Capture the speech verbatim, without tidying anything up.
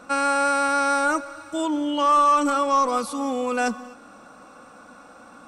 الله ورسوله